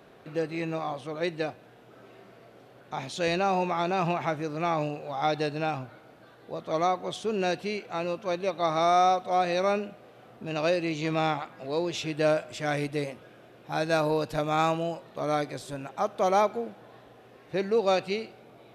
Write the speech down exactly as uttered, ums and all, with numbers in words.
الذين أحصوا العدة أحصيناه معناه حفظناه وعاددناه. وطلاق السنة أن يطلقها طاهرا من غير جماع ووشهد شاهدين، هذا هو تمام طلاق السنة. الطلاق في اللغة